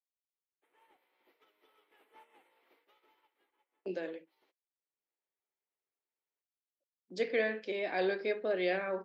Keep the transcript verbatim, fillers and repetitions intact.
Dale. Yo creo que algo que podría